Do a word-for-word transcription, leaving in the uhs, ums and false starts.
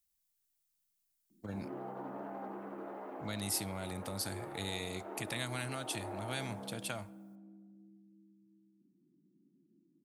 Buen- Buenísimo, Ali. Entonces, eh, que tengas buenas noches. Nos vemos. Chao, chao.